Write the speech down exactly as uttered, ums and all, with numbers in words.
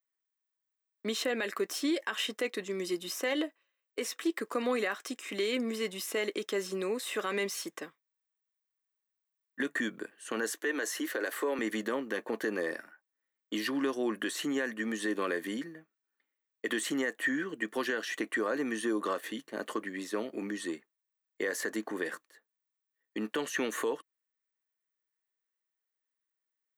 Michel Malcotti, architecte du musée du sel, explique comment il a articulé musée du sel et casino sur un même site. Le cube, son aspect massif a la forme évidente d'un container. Il joue le rôle de signal du musée dans la ville et de signature du projet architectural et muséographique introduisant au musée et à sa découverte. Une tension forte